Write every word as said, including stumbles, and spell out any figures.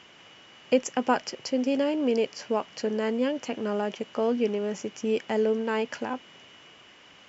It's about twenty-nine minutes' Walk to Nanyang Technological University Alumni Club.